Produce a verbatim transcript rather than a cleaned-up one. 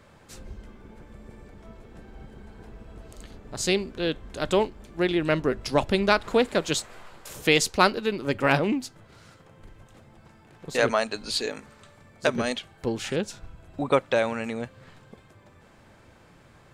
I seem to... I don't really remember it dropping that quick. I've just face planted into the ground. What's yeah, mine did the same. Never mind. Bullshit. We got down anyway.